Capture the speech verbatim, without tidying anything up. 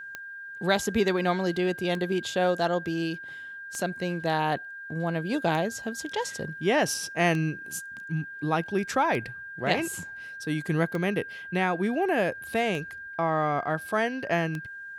recipe that we normally do at the end of each show. That'll be something that one of you guys have suggested. Yes, and likely tried, right? Yes. So you can recommend it. Now, we want to thank our our friend and